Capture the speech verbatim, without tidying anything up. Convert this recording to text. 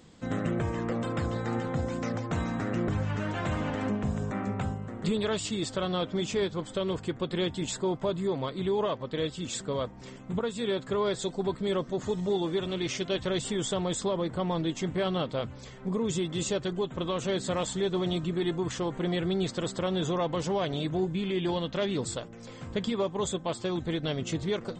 День России страна отмечает в обстановке патриотического подъема или ура патриотического. В Бразилии открывается Кубок мира по футболу. Верно ли считать Россию самой слабой командой чемпионата? В Грузии десятый год продолжается расследование гибели бывшего премьер-министра страны Зураба Жвани. Его убили или он отравился? Такие вопросы поставил перед нами четверг,